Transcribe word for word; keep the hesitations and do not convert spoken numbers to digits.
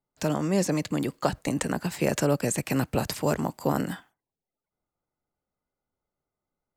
Talán mi az, amit mondjuk kattintanak a fiatalok ezeken a platformokon?